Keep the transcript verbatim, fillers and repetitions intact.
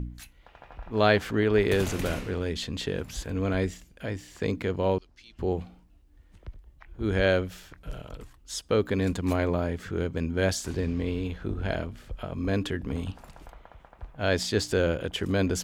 life really is about relationships. And when I th- I think of all the people who have uh, spoken into my life, who have invested in me, who have uh, mentored me, uh, it's just a, a tremendous